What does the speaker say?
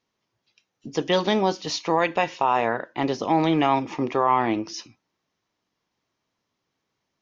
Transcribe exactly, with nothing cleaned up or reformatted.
The building was destroyed by fire and is only known from drawings.